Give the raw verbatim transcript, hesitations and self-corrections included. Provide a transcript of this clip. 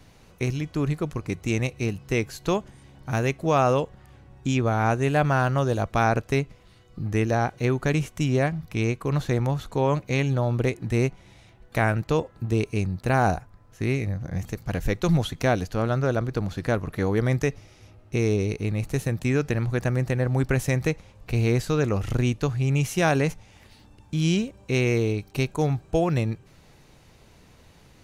es litúrgico porque tiene el texto adecuado y va de la mano de la parte de la Eucaristía que conocemos con el nombre de canto de entrada, ¿sí? Este, para efectos musicales, estoy hablando del ámbito musical, porque obviamente eh, en este sentido tenemos que también tener muy presente que es eso de los ritos iniciales y eh, que componen